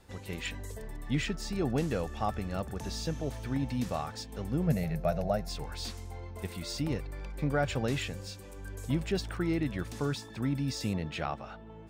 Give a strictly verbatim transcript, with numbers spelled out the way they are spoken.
application. You should see a window popping up with a simple three D box illuminated by the light source. If you see it, congratulations! You've just created your first three D scene in Java.